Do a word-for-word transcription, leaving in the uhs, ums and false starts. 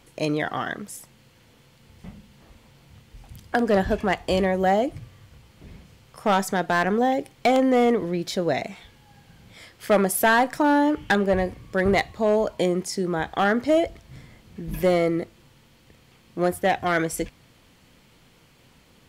in your arms. I'm going to hook my inner leg, cross my bottom leg, and then reach away. From a side climb, I'm going to bring that pole into my armpit. Then once that arm is secured,